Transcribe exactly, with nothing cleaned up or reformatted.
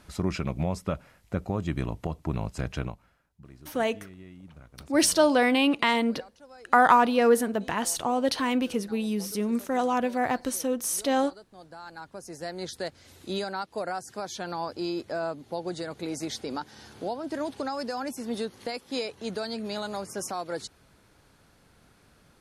srušenog mosta također bilo potpuno odsečeno. Like, we're still learning and our audio isn't the best all the time because we use Zoom for a lot of our episodes still. Da nakvasi zemljište i onako raskvašeno i uh, pogođeno klizištima. U ovom trenutku na ovoj deonici između Tekije i Donjeg Milanovca saobraćaj